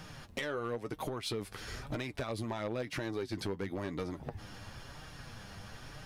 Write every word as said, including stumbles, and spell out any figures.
error over the course of an eight thousand mile leg translates into a big win, doesn't it?